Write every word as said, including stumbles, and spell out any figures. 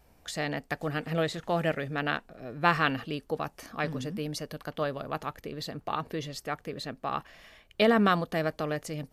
että kun hän, hän oli siis kohderyhmänä vähän liikkuvat aikuiset mm-hmm. ihmiset, jotka toivoivat aktiivisempaa, fyysisesti aktiivisempaa elämää, mutta eivät olleet siihen